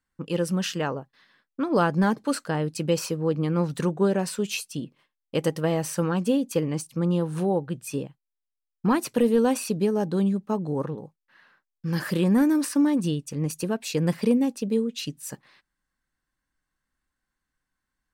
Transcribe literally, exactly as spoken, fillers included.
и размышляла. «Ну ладно, отпускаю тебя сегодня, но в другой раз учти. Эта твоя самодеятельность мне во где». Мать провела себе ладонью по горлу. «Нахрена нам самодеятельность и вообще, нахрена тебе учиться?